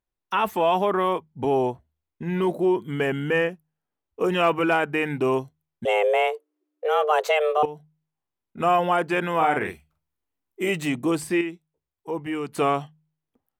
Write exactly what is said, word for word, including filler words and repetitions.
Afọ ọhụrụ bụ nnukwu mmemme onye ọbụla dị ndụ na-eme n'ụbọchị mbụ n'ọnwa Jenụwarị iji gosi obi ụtọ